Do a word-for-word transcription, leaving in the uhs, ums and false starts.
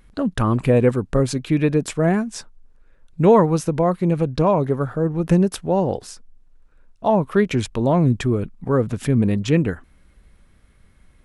No tomcat ever persecuted its rats, nor was the barking of a dog ever heard within its walls. All creatures belonging to it were of the feminine gender.